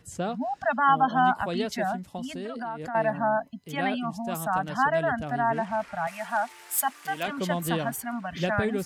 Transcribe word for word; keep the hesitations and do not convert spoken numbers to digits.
भूप्रभावः अपि च ईदृगाकारः इत्यनयोः साधारण अन्तरालः प्रायः सप्तत्रिंशत् सहस्रं वर्षाणि